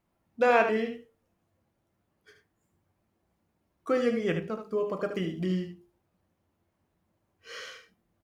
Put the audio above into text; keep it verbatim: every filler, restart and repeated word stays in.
หน้านี้ก็ยังเห็นทำตัวปกติดี